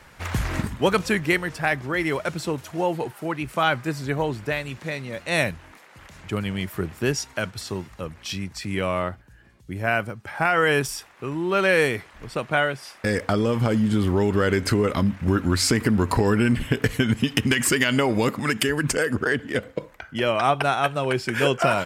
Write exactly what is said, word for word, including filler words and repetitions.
Welcome to Gamertag Radio, episode twelve forty-five. This is your host, Danny Pena, and joining me for this episode of G T R, we have Paris Lily. What's up, Paris? Hey, I love how you just rolled right into it. I'm we're, we're syncing recording, and next thing I know, welcome to Gamertag Radio. Yo, I'm not I'm not wasting no time.